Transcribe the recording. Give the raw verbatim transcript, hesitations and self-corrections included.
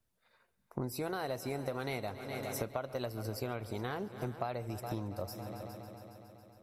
Funciona de la siguiente manera: se parte la sucesión original en pares distintos.